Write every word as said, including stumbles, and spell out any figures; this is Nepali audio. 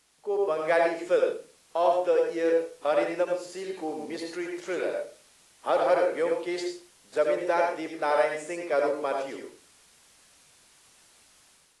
को Bengali film of the year Arindam सिलको mystery thriller हर हर ब्योमकेश जमिनदार दीप नारायण सिंह का रूपमा थियो।